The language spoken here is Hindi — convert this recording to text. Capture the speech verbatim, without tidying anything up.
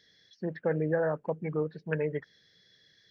स्विच कर लीजिए अगर आपको अपनी ग्रोथ इसमें नहीं दिख